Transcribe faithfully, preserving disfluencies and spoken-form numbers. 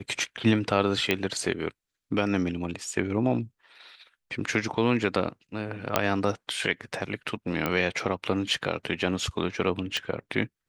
Küçük kilim tarzı şeyleri seviyorum. Ben de minimalist seviyorum ama şimdi çocuk olunca da e, ayağında sürekli terlik tutmuyor veya çoraplarını çıkartıyor. Canı sıkılıyor çorabını çıkartıyor.